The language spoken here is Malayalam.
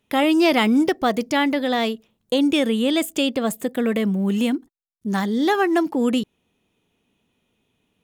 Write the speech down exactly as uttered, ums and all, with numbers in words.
കഴിഞ്ഞ രണ്ട് പതിറ്റാണ്ടുകളായി എൻറെ റിയൽ എസ്റ്റേറ്റ് വസ്തുക്കളുടെ മൂല്യം നല്ലവണ്ണം കൂടി.